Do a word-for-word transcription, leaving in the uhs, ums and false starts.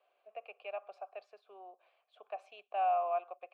que quiera pues hacerse su, su casita o algo pequeño.